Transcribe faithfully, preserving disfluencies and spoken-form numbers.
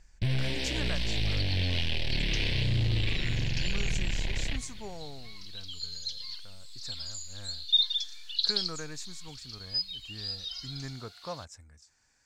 흔치는 않지만 김문수 씨의 심수봉이라는 노래가 있잖아요. 예. 그 노래는 심수봉 씨 노래 뒤에 있는 것과 마찬가지.